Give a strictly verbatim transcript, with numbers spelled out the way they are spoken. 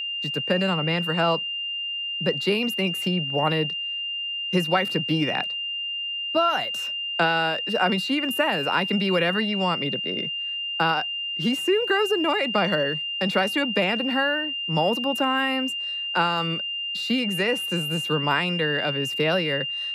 She's dependent on a man for help. But James thinks he wanted his wife to be that. But, uh, I mean, she even says, I can be whatever you want me to be. Uh, he soon grows annoyed by her and tries to abandon her multiple times. Um, she exists as this reminder of his failure.